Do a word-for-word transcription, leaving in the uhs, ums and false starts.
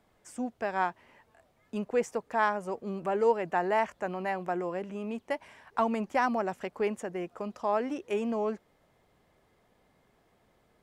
supera in questo caso un valore d'allerta, non è un valore limite, aumentiamo la frequenza dei controlli e inoltre